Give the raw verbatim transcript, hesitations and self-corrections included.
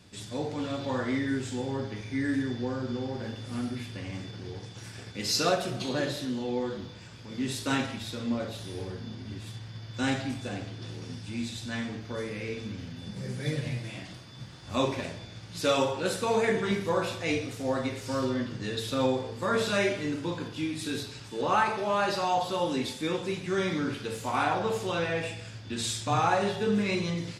Just open up our ears, Lord, to hear your word, Lord, and to understand it, Lord. It's such a blessing, Lord. And we just thank you so much, Lord. And we just thank you, thank you, Lord. In Jesus' name we pray, amen. Amen. Amen. Okay. So let's go ahead and read verse eight before I get further into this. So verse eight in the book of Jude says, likewise also these filthy dreamers defile the flesh, despise dominion,